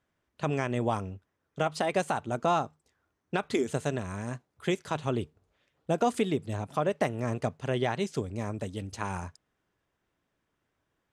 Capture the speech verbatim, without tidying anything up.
ทำงานในวังรับใช้กษัตริย์แล้วก็นับถือศาสนาคริสต์คาทอลิกแล้วก็ฟิลิปเนี่ยครับเขาได้แต่งงานกับภรรยาที่สวยงามแต่เย็นชา